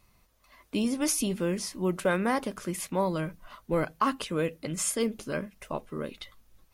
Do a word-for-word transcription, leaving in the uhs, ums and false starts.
These receivers were dramatically smaller, more accurate and simpler to operate.